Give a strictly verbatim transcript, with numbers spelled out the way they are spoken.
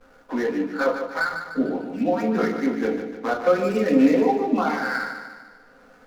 quyền hợp pháp của mỗi người tiêu dùng. Và tôi nghĩ là nếu mà